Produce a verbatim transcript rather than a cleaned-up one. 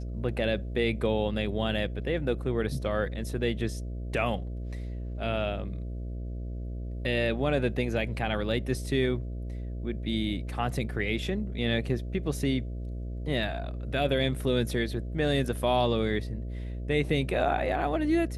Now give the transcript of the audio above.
look at a big goal and they want it, but they have no clue where to start, and so they just don't. Um, uh, one of the things I can kind of relate this to would be content creation, you know, because people see, yeah, the other influencers with millions of followers, and they think, oh, yeah, I want to do that